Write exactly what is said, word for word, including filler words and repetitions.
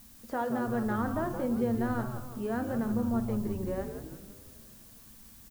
சால்னாவை நான் தான் செஞ்சேன்னா ஏங்க நம்ப மாட்டேங்கிறீங்க?